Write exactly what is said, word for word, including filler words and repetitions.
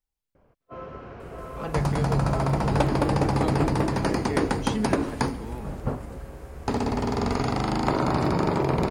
아, 네, 그래서 그 취미를 가지고